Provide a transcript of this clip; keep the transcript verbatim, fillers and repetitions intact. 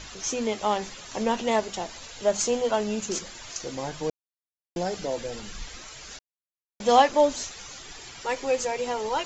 I've seen it on, I'm not going to advertise, but I've seen it on YouTube. The microwave light bulb in them. The light bulbs, microwaves already have a light